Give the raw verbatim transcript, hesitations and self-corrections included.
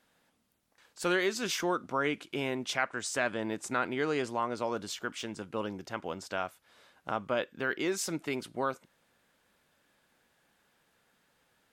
So there is a short break in chapter seven. It's not nearly as long as all the descriptions of building the temple and stuff, uh, but there is some things worth